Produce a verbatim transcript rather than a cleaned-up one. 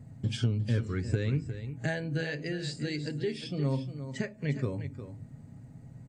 mention everything, and there is the additional technical